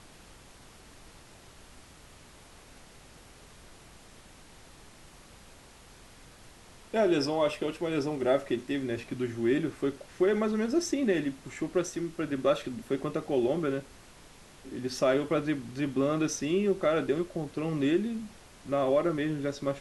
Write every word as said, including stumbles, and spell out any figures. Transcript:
É, a lesão, acho que a última lesão grave que ele teve, né? Acho que do joelho, foi, foi mais ou menos assim, né? Ele puxou pra cima pra driblar, acho que foi contra a Colômbia, né? Ele saiu pra dri- driblando assim, o cara deu um encontrão nele, na hora mesmo já se machucou.